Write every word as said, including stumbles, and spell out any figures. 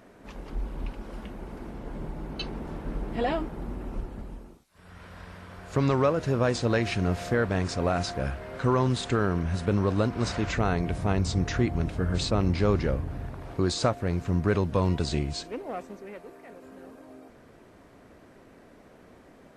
Hello? From the relative isolation of Fairbanks, Alaska, Caron Sturm has been relentlessly trying to find some treatment for her son Jojo, who is suffering from brittle bone disease. It's been a while since we had this kind of snow.